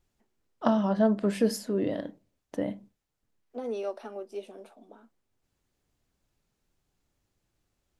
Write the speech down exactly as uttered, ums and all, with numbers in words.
啊，好像不是溯源，对。那你有看过《寄生虫》吗？